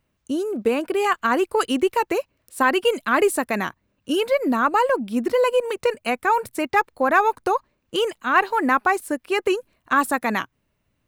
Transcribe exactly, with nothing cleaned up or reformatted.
ᱤᱧ ᱵᱮᱝᱠ ᱨᱮᱭᱟᱜ ᱟᱹᱨᱤ ᱠᱚ ᱤᱫᱤ ᱠᱟᱛᱮ ᱥᱟᱹᱨᱤᱜᱮᱧ ᱟᱹᱲᱤᱥ ᱟᱠᱟᱱᱟ ᱾ ᱤᱧᱨᱮᱱ ᱱᱟᱵᱟᱞᱚᱠ ᱜᱤᱫᱽᱨᱟᱹ ᱞᱟᱹᱜᱤᱫ ᱢᱤᱫᱴᱟᱝ ᱮᱠᱟᱣᱩᱱᱴ ᱥᱮᱴᱼᱟᱯ ᱠᱚᱨᱟᱣ ᱚᱠᱛᱚ ᱤᱧ ᱟᱨᱦᱚᱸ ᱱᱟᱯᱟᱭ ᱥᱟᱹᱠᱭᱟᱹᱛ ᱤᱧ ᱟᱸᱥ ᱟᱠᱟᱱᱟ ᱾